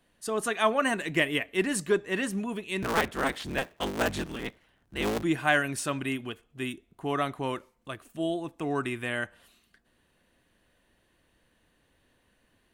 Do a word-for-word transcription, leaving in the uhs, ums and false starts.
So it's like, on one hand, again, yeah, it is good. It is moving in the right direction that allegedly they will be hiring somebody with the quote-unquote, like, full authority there.